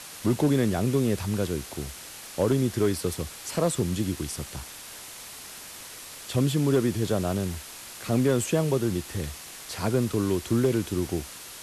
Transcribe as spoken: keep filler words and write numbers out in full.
물고기는 양동이에 담가져 있고 얼음이 들어있어서 살아서 움직이고 있었다. 점심 무렵이 되자 나는 강변 수양버들 밑에 작은 돌로 둘레를 두르고